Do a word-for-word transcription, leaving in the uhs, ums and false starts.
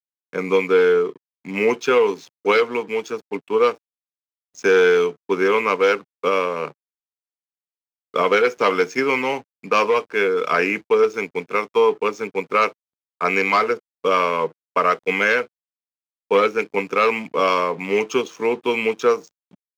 en donde muchos pueblos, muchas culturas se pudieron haber, uh, haber establecido, ¿no? Dado a que ahí puedes encontrar todo, puedes encontrar animales uh, para comer, puedes encontrar uh, muchos frutos, muchas